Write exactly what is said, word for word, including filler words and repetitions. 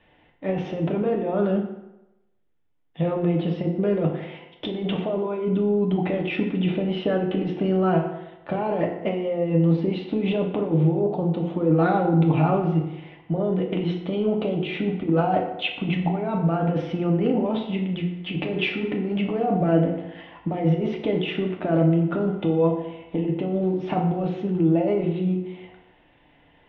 É sempre melhor, né? Realmente é sempre melhor. Que nem tu falou aí do, do ketchup diferenciado que eles têm lá. Cara, é, não sei se tu já provou quando tu foi lá, o do House. Mano, eles têm um ketchup lá, tipo de goiabada, assim. Eu nem gosto de, de, de ketchup nem de goiabada. Mas esse ketchup, cara, me encantou. Ó. Ele tem um sabor assim leve,